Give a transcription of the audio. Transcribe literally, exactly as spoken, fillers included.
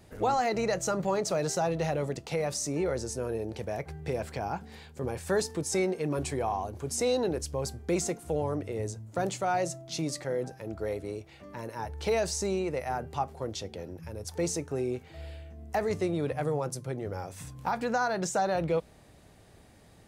Well, I had to eat at some point, so I decided to head over to K F C, or as it's known in Quebec, P F K, for my first poutine in Montreal. And poutine in its most basic form is French fries, cheese curds, and gravy. And at K F C, they add popcorn chicken, and it's basically everything you would ever want to put in your mouth. After that, I decided I'd go